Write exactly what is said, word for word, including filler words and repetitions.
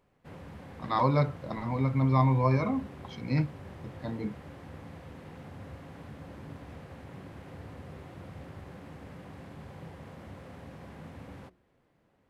انا هقول لك انا هقول لك نبذه عنه صغيره عشان ايه تكمل.